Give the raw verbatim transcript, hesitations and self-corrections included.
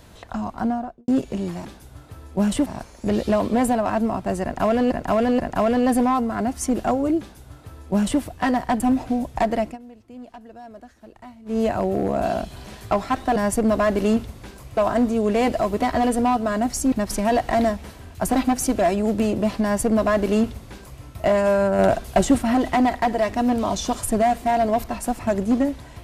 اه انا رايي وهشوف لو ماذا لو قعد معتذرا. اولا اولا اولا لازم اقعد مع نفسي الاول وهشوف انا اسامحه قادره اكمل تاني قبل بقى ما ادخل اهلي او او حتى اللي هسيبنا بعد. ليه لو عندي ولاد او بتاع انا لازم اقعد مع نفسي نفسي هل انا اصارح نفسي بعيوبي احنا سيبنا بعد ليه، اشوف هل انا قادره اكمل مع الشخص ده فعلا وافتح صفحه جديده